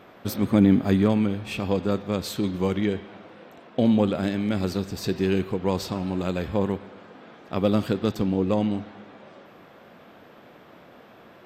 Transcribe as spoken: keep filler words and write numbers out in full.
عرض میکنیم ایام شهادت و سوگواری ام الائمه حضرت صدیقه کبری سلام الله علیها رو اولا خدمت مولامون